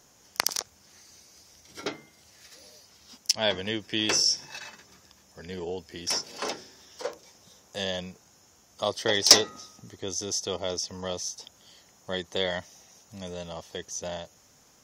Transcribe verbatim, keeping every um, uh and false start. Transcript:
I have a new piece, or new old piece, and I'll trace it because this still has some rust right there, and then I'll fix that.